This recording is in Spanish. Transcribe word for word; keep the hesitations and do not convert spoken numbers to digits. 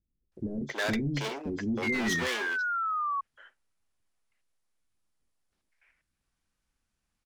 Clark Kent y Bruce Wayne.